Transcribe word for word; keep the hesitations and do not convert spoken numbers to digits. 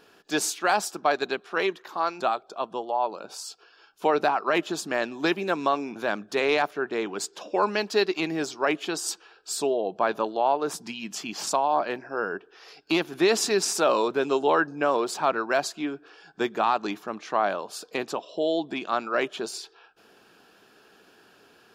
distressed by the depraved conduct of the lawless. For that righteous man living among them day after day was tormented in his righteous soul by the lawless deeds he saw and heard. If this is so, then the Lord knows how to rescue the godly from trials and to hold the unrighteous